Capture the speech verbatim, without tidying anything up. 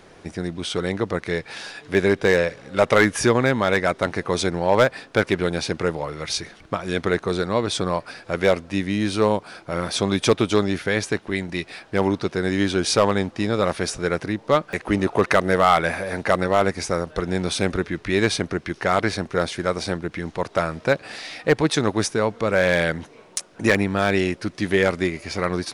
di Bussolengo, perché vedrete la tradizione ma legata anche a cose nuove, perché bisogna sempre evolversi. Ma ad esempio le cose nuove sono aver diviso, eh, sono diciotto giorni di feste, quindi abbiamo voluto tenere diviso il San Valentino dalla festa della trippa e quindi quel carnevale, è un carnevale che sta prendendo sempre più piede, sempre più carri, sempre una sfilata sempre più importante, e poi ci sono queste opere di animali tutti verdi che saranno